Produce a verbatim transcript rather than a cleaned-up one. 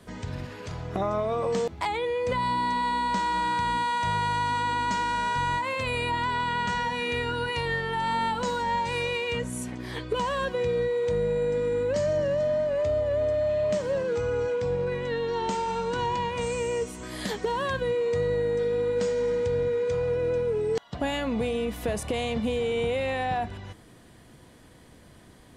Oh. And I, I will always love you. Will always love you. When we first came here,